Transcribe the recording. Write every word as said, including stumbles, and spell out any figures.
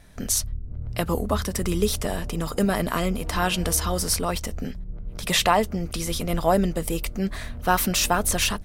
Er beobachtete die Lichter, die noch immer in allen Etagen des Hauses leuchteten. Die Gestalten, die sich in den Räumen bewegten, warfen schwarze Schatten.